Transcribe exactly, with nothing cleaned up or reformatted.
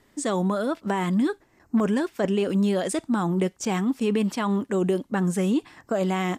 dầu mỡ và nước. Một lớp vật liệu nhựa rất mỏng được tráng phía bên trong đổ đựng bằng giấy gọi là